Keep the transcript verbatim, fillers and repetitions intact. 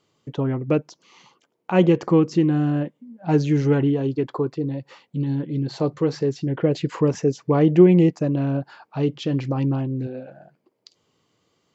tutorial, but I get caught in a, as usually, I get caught in a in a in a thought process, in a creative process while doing it, and uh, I change my mind uh,